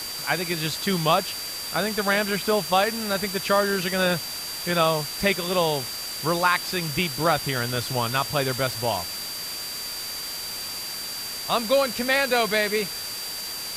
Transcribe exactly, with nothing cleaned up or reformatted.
I think it's just too much. I think the Rams are still fighting, and I think the Chargers are going to, you know, take a little relaxing deep breath here in this one, not play their best ball. I'm going commando, baby.